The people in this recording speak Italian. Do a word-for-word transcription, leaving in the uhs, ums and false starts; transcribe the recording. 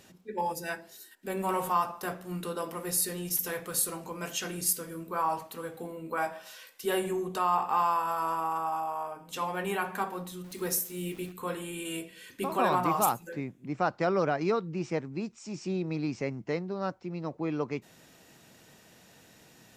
queste cose vengono fatte appunto da un professionista che può essere un commercialista o chiunque altro che comunque ti aiuta a, diciamo, venire a capo di tutti questi piccoli, No, piccole no, matasse. difatti, difatti, allora io di servizi simili, sentendo un attimino quello che